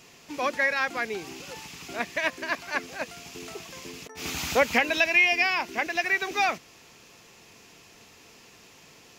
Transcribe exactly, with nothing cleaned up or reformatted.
बहुत गहरा है पानी। तो ठंड लग रही है क्या? ठंड लग रही है तुमको?